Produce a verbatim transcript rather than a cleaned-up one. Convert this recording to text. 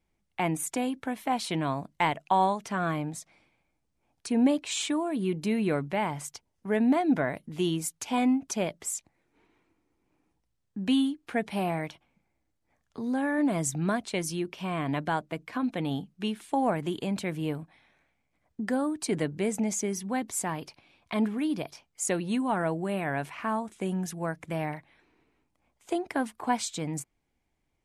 and stay professional at all times. To make sure you do your best, remember these ten tips. Be prepared. Learn as much as you can about the company before the interview. Go to the business's website and read it so you are aware of how things work there. Think of questions